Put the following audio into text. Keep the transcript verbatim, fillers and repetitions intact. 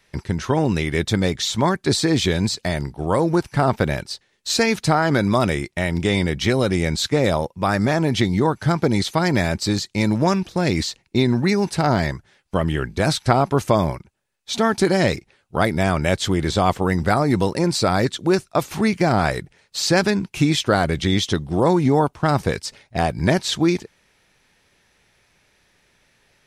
and control needed to make smart decisions and grow with confidence. Save time and money and gain agility and scale by managing your company's finances in one place in real time from your desktop or phone. Start today. Right now, NetSuite is offering valuable insights with a free guide, seven key strategies to grow your profits at NetSuite.